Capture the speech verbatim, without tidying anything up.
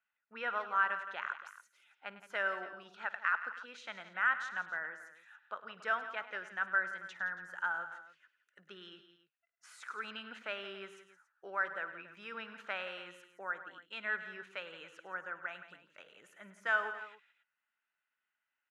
we have a lot of gaps. And so we have application and match numbers, but we don't get those numbers in terms of the screening phase or the reviewing phase or the interview phase or the ranking phase. And so